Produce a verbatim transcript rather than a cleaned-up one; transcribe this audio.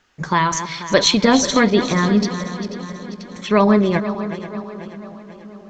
class, but she does toward the end throw in the